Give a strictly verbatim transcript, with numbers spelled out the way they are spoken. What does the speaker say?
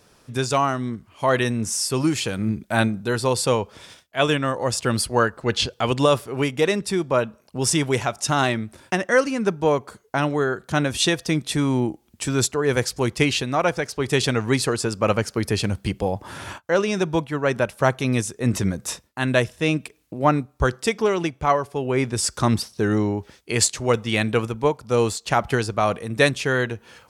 disarm Hardin's solution. And there's also Elinor Ostrom's work, which I would love we get into, but we'll see if we have time. And early in the book, and we're kind of shifting to to the story of exploitation, not of exploitation of resources, but of exploitation of people. Early in the book, you write that fracking is intimate. And I think one particularly powerful way this comes through is toward the end of the book, those chapters about indentured